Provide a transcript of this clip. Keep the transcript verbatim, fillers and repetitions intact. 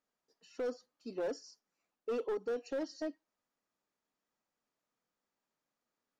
Schoenstilius et au Deutsches